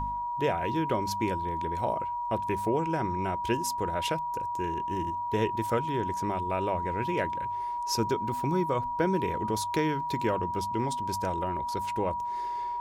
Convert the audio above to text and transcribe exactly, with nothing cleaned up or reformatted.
det är ju de spelregler vi har. Att vi får lämna pris på det här sättet. I, i, det, det följer ju liksom alla lagar och regler. Så då, då får man ju vara öppen med det. Och då ska ju, tycker jag, då, då måste beställaren också förstå att